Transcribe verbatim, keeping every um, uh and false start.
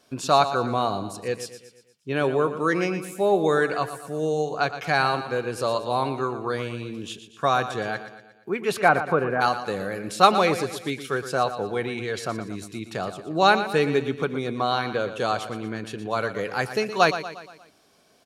Soccer moms. It's, you know, we're bringing forward a full account that is a longer range project. We've just got to put it out there. And in some ways it speaks for itself, but wait till you hear some of these details. One thing that you put me in mind of, Josh, when you mentioned Watergate, I think like